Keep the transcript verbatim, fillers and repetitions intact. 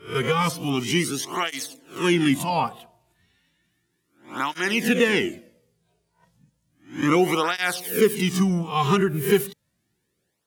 the gospel of Jesus Christ plainly taught. Now, many today, and over the last fifty to one hundred fifty